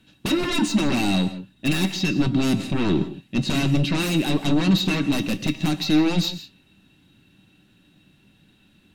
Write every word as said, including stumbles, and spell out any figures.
Every once in a while, an accent will bleed through. And so I've been trying, I, I want to start like a TikTok series